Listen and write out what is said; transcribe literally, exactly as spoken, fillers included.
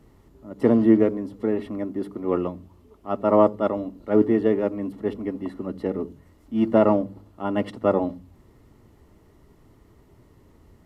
చిరంజీవి గారిని ఇన్స్పిరేషన్ కింద తీసుకునే వాళ్ళం. ఆ తర్వాత తరం రవితేజ గారిని ఇన్స్పిరేషన్ కింద తీసుకుని వచ్చారు. ఈ తరం, ఆ నెక్స్ట్ తరం